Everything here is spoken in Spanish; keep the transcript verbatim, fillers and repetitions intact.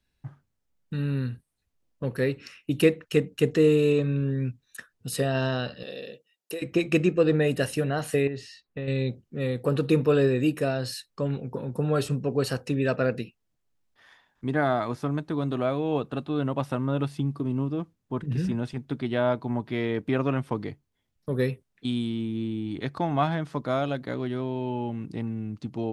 Mm, ok. ¿Y qué, qué- qué te, mm, o sea, eh, qué, qué- qué tipo de meditación haces? Eh, eh, ¿cuánto tiempo le dedicas? ¿Cómo, cómo- cómo es un poco esa actividad para ti? Mira, usualmente cuando lo hago trato de no pasarme de los cinco minutos porque si Ujú. no siento que ya como que pierdo el enfoque. Ok. Y es como más enfocada la que hago yo en tipo